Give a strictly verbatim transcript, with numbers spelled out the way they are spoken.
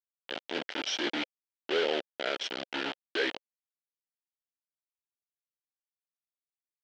Intercity Rail Passenger Data.